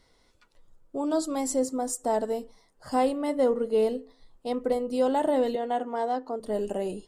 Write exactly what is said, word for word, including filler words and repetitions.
Unos meses más tarde, Jaime de Urgel emprendió la rebelión armada contra el rey.